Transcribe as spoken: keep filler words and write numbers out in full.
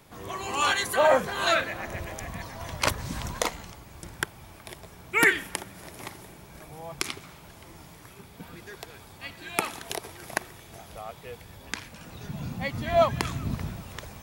Hey, two!